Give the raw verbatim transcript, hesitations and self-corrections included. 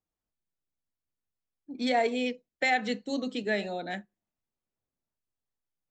E aí perde tudo que ganhou, né?